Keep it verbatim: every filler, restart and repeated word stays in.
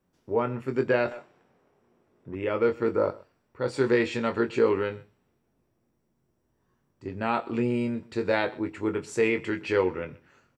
one for the death, the other for the preservation of her children, did not lean to that which would have saved her children,